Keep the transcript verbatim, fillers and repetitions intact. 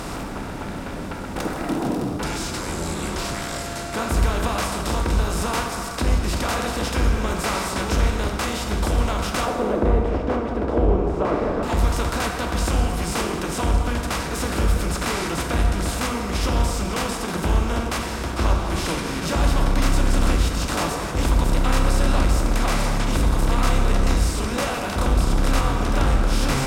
Ganz egal was du trocken da sagst, es klingt nicht geil, dass der Stimmenansatz. Mein Train hat nicht eine Krone am Stab und mein Geld bestimmt den Kronensack. Aufmerksamkeit hab ich sowieso, dein Soundbild ist ein Griff ins Klo. Das Battle ist für mich chancenlos, denn gewonnen hab ich schon. Ja, ich mach Beats und die sind richtig krass. Ich verkauf dir ein, was er leisten kann. Ich verkauf dir ein, der ist so leer, dann kommst du klar mit deinem Schiss.